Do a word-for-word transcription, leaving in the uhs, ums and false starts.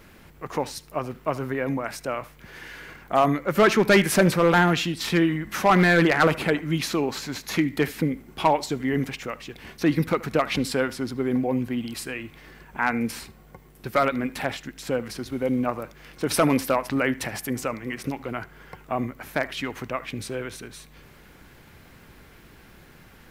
across other, other VMware stuff. Um, a virtual data center allows you to primarily allocate resources to different parts of your infrastructure. So you can put production services within one V D C and development test services within another. So if someone starts load testing something, it's not going to um, affect your production services.